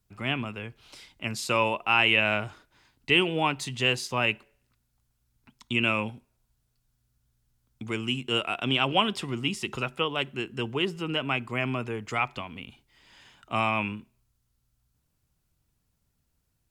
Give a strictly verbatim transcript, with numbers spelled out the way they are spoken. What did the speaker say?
grandmother. And so I uh, didn't want to just like, you know, release. Uh, I mean, I wanted to release it because I felt like the, the wisdom that my grandmother dropped on me. Um,